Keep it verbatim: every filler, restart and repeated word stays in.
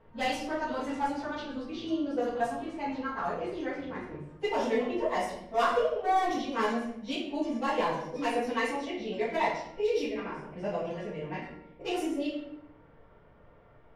E aí os importadores, eles fazem os formatinhos dos bichinhos, da decoração que eles querem de Natal. Eles se divertem demais com isso. Você pode ver no Pinterest. Lá tem um monte de imagens de puffs variados. Os mais tradicionais são os de gingerbread. Tem gengibre na massa. Eles adoram, já perceberam, né? E tem os Snick.